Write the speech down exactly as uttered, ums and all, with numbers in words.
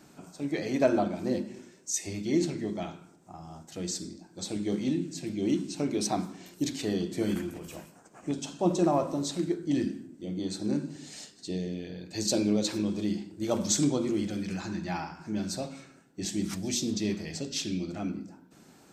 설교 A 단락 안에 세 개의 설교가 아, 들어있습니다. 그러니까 설교 일, 설교 이, 설교 삼 이렇게 되어 있는 거죠. 그래서 첫 번째 나왔던 설교 일, 여기에서는 이제 대제장들과 장로들이 네가 무슨 권위로 이런 일을 하느냐 하면서 예수님이 누구신지에 대해서 질문을 합니다.